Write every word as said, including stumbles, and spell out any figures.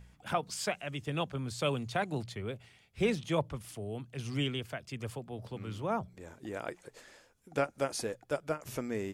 helped set everything up and was so integral to it, his drop of form has really affected the football club mm. as well. Yeah, yeah, I, that that's it. That that for me